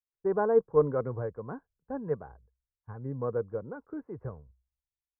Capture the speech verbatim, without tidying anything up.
सेवालाई फोन गर्नुभएकोमा धन्यवाद। हामी मद्दत गर्न खुसी छौँ।